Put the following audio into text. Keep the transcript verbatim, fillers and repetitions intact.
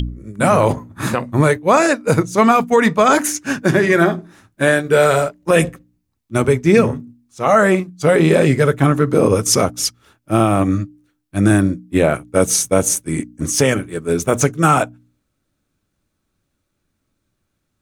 no. no. I'm like, what? Somehow forty bucks, you know? And uh, like, no big deal. Mm-hmm. Sorry. Sorry. Yeah, you got a counterfeit bill. That sucks. Um, and then, yeah, that's that's the insanity of this. That's like not